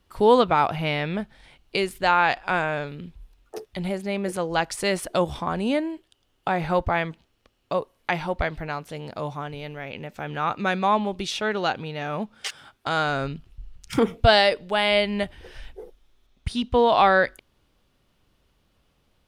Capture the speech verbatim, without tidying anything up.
cool about him is that, um, and his name is Alexis Ohanian. I hope I'm, oh, I hope I'm pronouncing Ohanian right. And if I'm not, my mom will be sure to let me know. Um, but when people are